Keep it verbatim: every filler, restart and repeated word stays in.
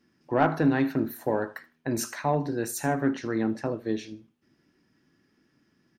grabbed a knife and fork, and scowled at the savagery on television.